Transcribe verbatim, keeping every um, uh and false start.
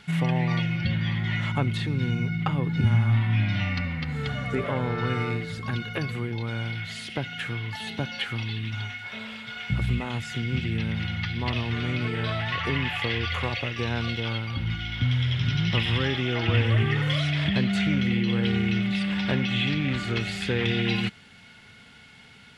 fall. I'm tuning out now. The always and everywhere spectral spectrum of mass media, monomania, info propaganda, of radio waves and T V waves and Jesus saves.